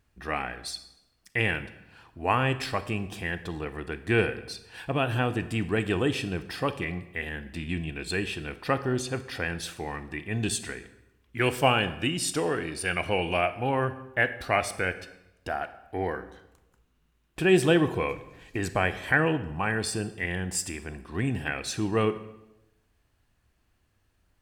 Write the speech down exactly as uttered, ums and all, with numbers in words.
drives, and why trucking can't deliver the goods, about how the deregulation of trucking and deunionization of truckers have transformed the industry. You'll find these stories and a whole lot more at prospect dot org. Today's labor quote is by Harold Meyerson and Stephen Greenhouse, who wrote,